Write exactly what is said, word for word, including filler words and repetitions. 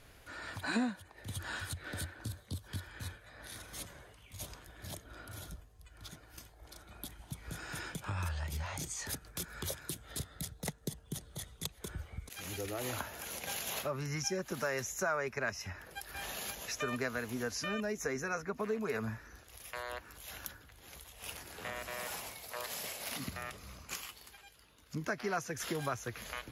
Ale jajce. O, widzicie? Tutaj jest w całej krasie Sturmgewehr widoczny. No i co? I zaraz go podejmujemy. No taki lasek z kiełbasek.